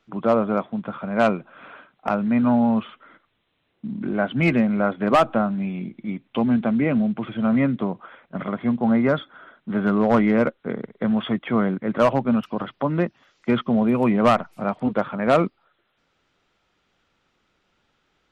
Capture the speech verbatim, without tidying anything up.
diputadas de la Junta General al menos las miren, las debatan y, y tomen también un posicionamiento en relación con ellas, desde luego ayer eh, hemos hecho el, el trabajo que nos corresponde, que es, como digo, llevar a la Junta General